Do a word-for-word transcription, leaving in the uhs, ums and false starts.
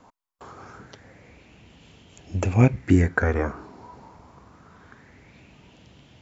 два пекаря